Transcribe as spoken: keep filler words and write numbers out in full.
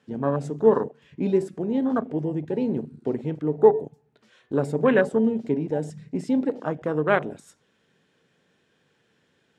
llamaba socorro y les ponían un apodo de cariño, por ejemplo, Coco. Las abuelas son muy queridas y siempre hay que adorarlas.